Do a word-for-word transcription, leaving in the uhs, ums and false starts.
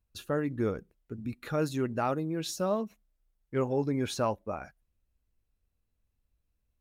It's very good. But because you're doubting yourself, you're holding yourself back.